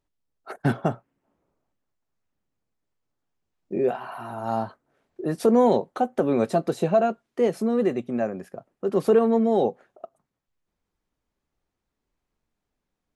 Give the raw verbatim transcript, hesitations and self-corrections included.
うわー。え、その勝った分はちゃんと支払って、その上で出禁になるんですか？それともそれももう、